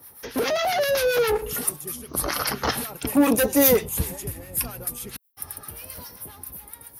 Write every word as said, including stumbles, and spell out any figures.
Kurde ty!